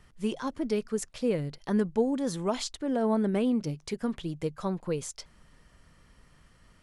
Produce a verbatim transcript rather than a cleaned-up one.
The upper deck was cleared, and the boarders rushed below on the main deck to complete their conquest.